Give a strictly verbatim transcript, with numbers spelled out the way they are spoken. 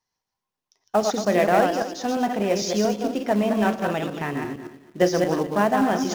Els superherois són una creació típicament nord-americana, desenvolupada en les